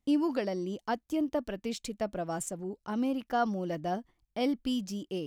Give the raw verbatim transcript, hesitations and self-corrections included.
ಇವುಗಳಲ್ಲಿ ಅತ್ಯಂತ ಪ್ರತಿಷ್ಠಿತ ಪ್ರವಾಸವು ಅಮೆರಿಕ ಮೂಲದ ಎಲ್ ಪಿಜಿಎ